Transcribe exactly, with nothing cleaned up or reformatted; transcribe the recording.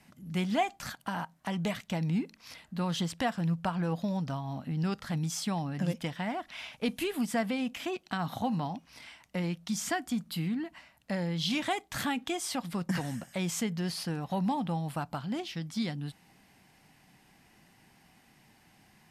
des lettres à Albert Camus, dont j'espère que nous parlerons dans une autre émission euh, littéraire. Oui. Et puis, vous avez écrit un roman euh, qui s'intitule euh, « J'irai trinquer sur vos tombes ». Et c'est de ce roman dont on va parler. Je dis à nos